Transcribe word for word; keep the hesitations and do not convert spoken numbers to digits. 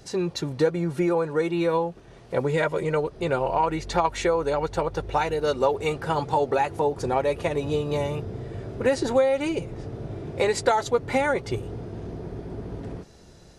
Listen to W V O N radio, and we have, you know, you know, all these talk shows. They always talk about the plight of the low-income poor black folks and all that kind of yin-yang. But this is where it is. And it starts with parenting.